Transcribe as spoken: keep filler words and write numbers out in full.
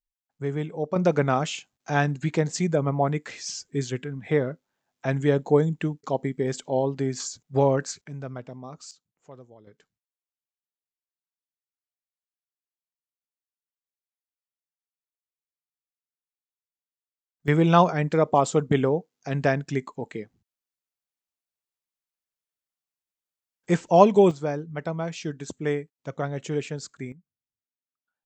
We will open the ganache and we can see the mnemonics is written here, and we are going to copy paste all these words in the MetaMask for the wallet. We will now enter a password below and then click OK. If all goes well, MetaMask should display the congratulations screen.